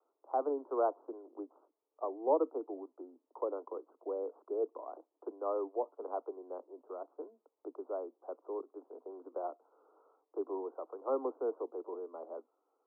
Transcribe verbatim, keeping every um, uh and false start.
have an interaction which a lot of people would be quote-unquote square, scared by, to know what's going to happen in that interaction, because they have thought different things about people who are suffering homelessness or people who may have